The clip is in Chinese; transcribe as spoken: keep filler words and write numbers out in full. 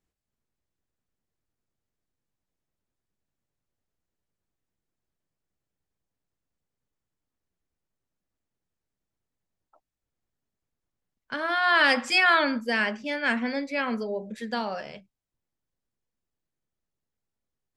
啊，这样子啊！天呐，还能这样子，我不知道哎。